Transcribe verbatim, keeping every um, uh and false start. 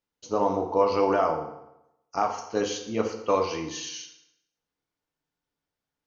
de la mucosa oral, aftes i aftosis.